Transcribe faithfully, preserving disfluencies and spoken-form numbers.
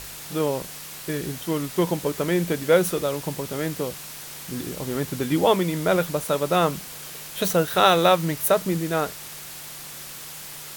il suo, il suo comportamento è diverso da un comportamento ovviamente degli uomini, melech basar vadam, shesarcha alav mikzat midina.